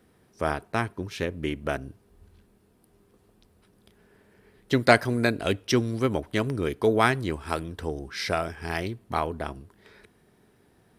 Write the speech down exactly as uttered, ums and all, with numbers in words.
và ta cũng sẽ bị bệnh. Chúng ta không nên ở chung với một nhóm người có quá nhiều hận thù, sợ hãi, bạo động.